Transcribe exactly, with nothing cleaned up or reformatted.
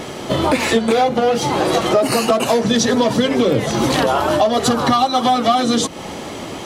in Meerbusch, dass man das auch nicht immer findet. Aber zum Karneval weiß ich,